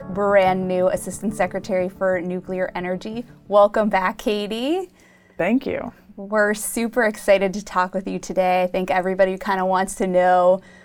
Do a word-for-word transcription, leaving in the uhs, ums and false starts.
brand new Assistant Secretary for Nuclear Energy. Welcome back, Katie. Thank you. We're super excited to talk with you today. I think everybody kind of wants to know